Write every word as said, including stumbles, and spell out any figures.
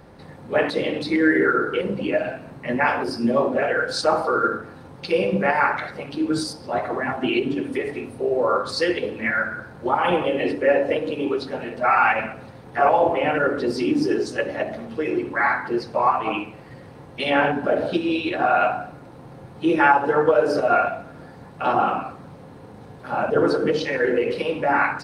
went to interior India, and that was no better. Suffered, came back, I think he was like around the age of fifty-four, sitting there, lying in his bed thinking he was going to die, had all manner of diseases that had completely racked his body. And, but he, uh, he had, there was a, um, uh, there was a missionary that came back